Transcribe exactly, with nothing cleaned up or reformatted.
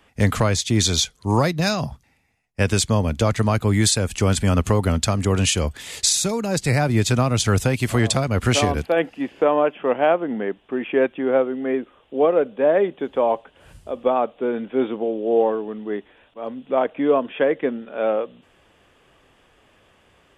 in Christ Jesus right now. At this moment, Doctor Michael Youssef joins me on the program, Tom Jordan Show. So nice to have you. It's an honor, sir. Thank you for your time. I appreciate Tom, it. Thank you so much for having me. Appreciate you having me. What a day to talk about the invisible war. When we, um, like you, I'm shaken. Uh,